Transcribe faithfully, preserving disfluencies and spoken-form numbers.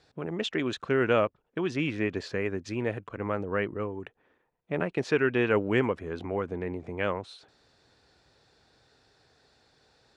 When a mystery was cleared up, it was easy to say that Xena had put him on the right road, and I considered it a whim of his more than anything else.